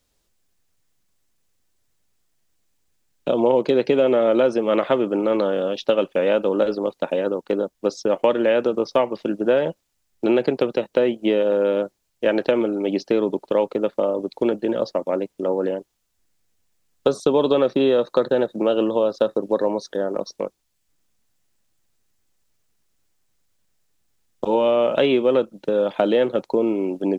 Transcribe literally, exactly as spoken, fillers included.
لا، ما هو كده كده انا لازم، انا حابب ان انا اشتغل في عياده ولازم افتح عياده وكده، بس حوار العياده ده صعب في البدايه، لانك انت بتحتاج آه، يعني تعمل ماجستير ودكتوراه وكده، فبتكون الدنيا اصعب عليك في الاول يعني. بس برضه انا في افكار تانية في دماغي، اللي هو اسافر بره مصر يعني اصلا. هو اي بلد آه، حاليا هتكون بالنسبه